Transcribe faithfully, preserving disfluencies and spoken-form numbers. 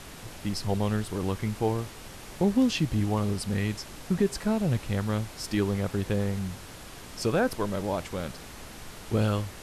these homeowners were looking for? Or will she be one of those maids who gets caught on a camera stealing everything? So that's where my watch went. Well,